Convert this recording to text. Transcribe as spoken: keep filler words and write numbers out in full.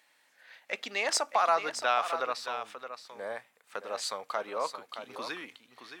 É que nem essa parada é essa da parada federação, da federação, né? Federação é, Carioca, Federação que, Carioca inclusive, que, inclusive